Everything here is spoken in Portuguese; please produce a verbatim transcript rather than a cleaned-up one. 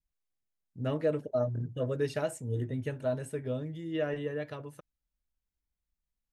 Não quero falar, mas só vou deixar assim. Ele tem que entrar nessa gangue e aí ele acaba